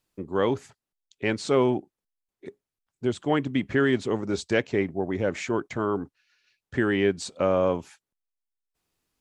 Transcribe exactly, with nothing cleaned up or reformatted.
growth. And so there's going to be periods over this decade where we have short-term periods of